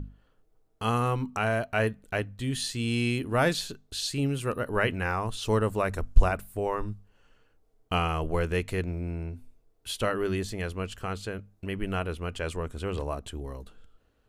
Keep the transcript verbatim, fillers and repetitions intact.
Um, I, I, I do see Rise seems r- right now sort of like a platform uh, where they can start releasing as much content, maybe not as much as World, because there was a lot to World.